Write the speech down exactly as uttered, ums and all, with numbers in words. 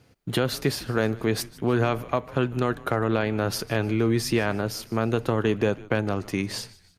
Justice Rehnquist would have upheld North Carolina's and Louisiana's mandatory death penalties.